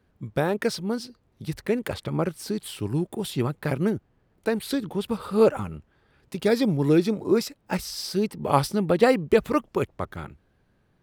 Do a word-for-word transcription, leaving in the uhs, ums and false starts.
Banks منٛز یتھ کٔنۍ کسٹمرن سۭتۍ سلوک اوس یوان کرنہٕ تمہ سۭتۍ گوس بہٕ حٲران تکیاز ملٲزم ٲسۍ اسہ سۭتۍ آسنہٕ بجایہ بے پھرُک پٲٹھۍ پکان۔